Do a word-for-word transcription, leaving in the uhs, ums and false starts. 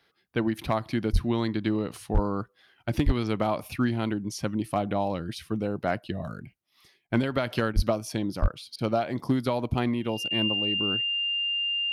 that we've talked to that's willing to do it for, I think it was about three hundred seventy-five dollars for their backyard. And their backyard is about the same as ours. So that includes all the pine needles and the labor